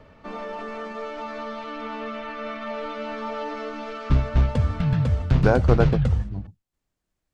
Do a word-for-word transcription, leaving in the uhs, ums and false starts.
D'accord, d'accord.